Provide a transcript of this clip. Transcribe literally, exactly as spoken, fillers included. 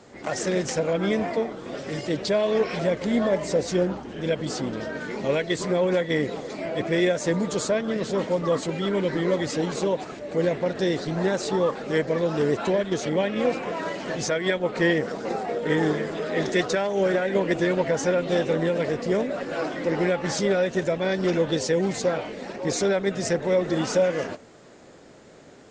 hacer el cerramiento, el techado y la climatización de la piscina. La verdad que es una obra que es pedida hace muchos años. Nosotros cuando asumimos lo primero que se hizo fue la parte de gimnasio, de, perdón, de vestuarios y baños, y sabíamos que el, el techado era algo que teníamos que hacer antes de terminar la gestión, porque una piscina de este tamaño, lo que se usa, que solamente se pueda utilizar